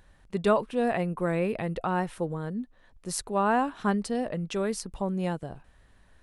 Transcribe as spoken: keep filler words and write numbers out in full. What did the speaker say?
The doctor and Grey and I for one, the squire, Hunter, and Joyce upon the other.